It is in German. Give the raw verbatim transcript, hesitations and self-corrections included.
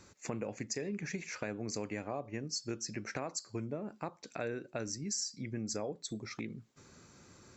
Von der offiziellen Geschichtsschreibung Saudi-Arabiens wird sie dem Staatsgründer Abd al-Aziz ibn Saud zugeschrieben.